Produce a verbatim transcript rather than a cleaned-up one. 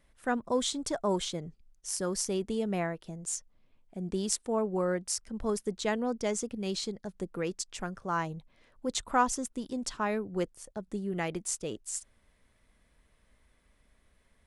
From ocean to ocean, so say the Americans, and these four words compose the general designation of the Great Trunk Line, which crosses the entire width of the United States.